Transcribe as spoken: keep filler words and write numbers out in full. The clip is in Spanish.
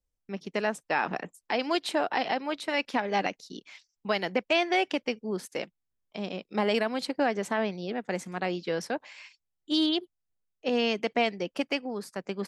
Me quito las gafas. Hay mucho, hay, hay mucho de qué hablar aquí. Bueno, depende de qué te guste. Eh, me alegra mucho que vayas a venir, me parece maravilloso. Y eh, depende, ¿qué te gusta? ¿Te